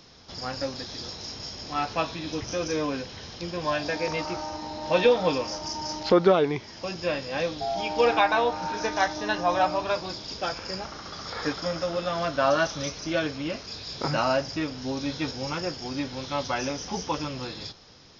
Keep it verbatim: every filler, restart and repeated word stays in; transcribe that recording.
মালটা উঠেছিল, মা সব কিছু করতেও দেবে বলে, কিন্তু মালটাকে নিয়ে ঠিক হজম হলো না, সহ্য হয়নি সহ্য হয়নি আমি কি করে কাটাবো, কিছুতে কাটছে না, ঝগড়া ফগড়া করছি কাটছে না। শেষ পর্যন্ত বললাম আমার দাদার নেক্সট ইয়ার বিয়ে, দাদার যে বৌদির যে বোন আছে, বৌদির বোনকে আমার বাড়ির লোকের খুব পছন্দ হয়েছে,